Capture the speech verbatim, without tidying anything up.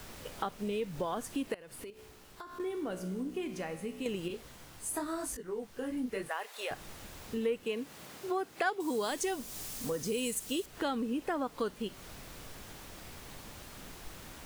अपने बॉस की तरफ से अपने मजमून के जायजे के लिए सांस रोककर इंतजार किया, लेकिन वो तब हुआ जब मुझे इसकी कम ही तवक्को थी।